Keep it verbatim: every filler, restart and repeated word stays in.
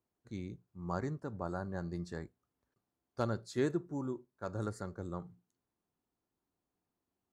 కి మరింత బలాన్ని అందించాయి. తన చేదుపూలు కథల సంకలనం